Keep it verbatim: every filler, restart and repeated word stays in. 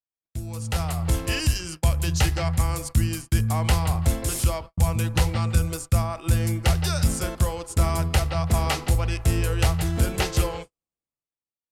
Ease back the trigger and squeeze the hammer. Me drop on the ground and then me start linger. Yes, the crowd start gather all over the area. Then me jump.